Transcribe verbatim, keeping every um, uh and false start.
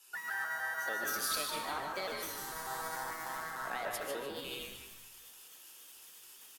So this is changing octaves. Right, that's what we need.